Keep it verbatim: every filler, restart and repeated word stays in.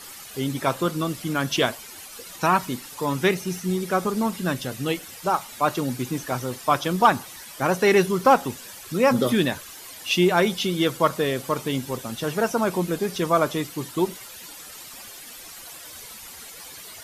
indicatori non-financiari. Trafic, conversii sunt indicatori non-financiari. Noi, da, facem un business ca să facem bani, dar asta e rezultatul, nu e acțiunea. Da. Și aici e foarte, foarte important. Și aș vrea să mai completez ceva la ce ai spus tu.